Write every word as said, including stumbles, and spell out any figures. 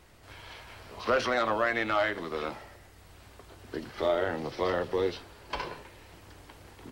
Especially on a rainy night with a big fire in the fireplace.